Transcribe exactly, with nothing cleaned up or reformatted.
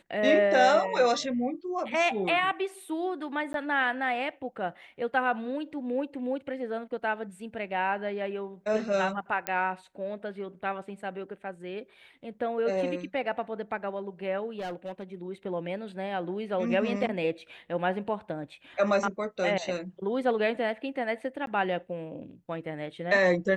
Então, eu achei muito É, é absurdo. absurdo, mas na, na época eu tava muito, muito, muito precisando, porque eu tava desempregada e aí eu precisava Aham, pagar as contas e eu tava sem saber o que fazer. Então eu tive que é. pegar para poder pagar o aluguel e a conta de luz, pelo menos, né? A luz, aluguel e a Uhum. internet é o mais importante. É o mais importante, é. É, luz, aluguel e internet, porque a internet você trabalha com, com a internet, né? É,